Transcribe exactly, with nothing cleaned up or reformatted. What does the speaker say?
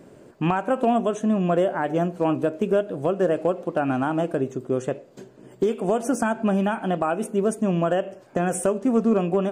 માત્ર ત્રણ વર્ષની ઉંમરે આર્યન ત્રણ વ્યક્તિગત વર્લ્ડ રેકોર્ડ પોતાના નામે કરી ચૂક્યો છે. એક વર્ષ સાત મહિના અને બાવીસ દિવસની ઉંમરે તેણે સૌથી વધુ રંગોને